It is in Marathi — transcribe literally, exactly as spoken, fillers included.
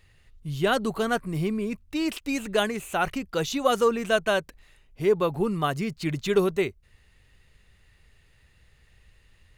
या दुकानात नेहमी तीच तीच गाणी सारखी कशी वाजवली जातात हे बघून माझी चिडचिड होते.